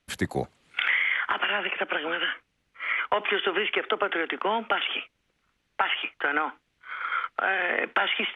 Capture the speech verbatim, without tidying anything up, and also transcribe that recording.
Φτικό. Απαράδεκτα πράγματα. Όποιος το βρίσκει αυτό πατριωτικό, πάσχει. Πάσχει, το εννοώ. Ε, πάσχει